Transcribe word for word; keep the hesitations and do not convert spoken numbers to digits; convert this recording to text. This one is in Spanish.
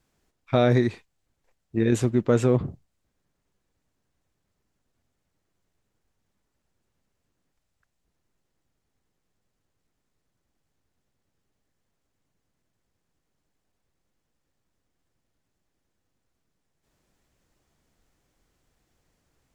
Ay, ¿y eso qué pasó?